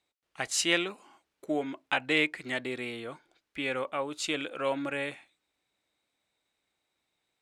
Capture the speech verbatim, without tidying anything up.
Achiel kuom adek nyadiriyo, piero auchiel romre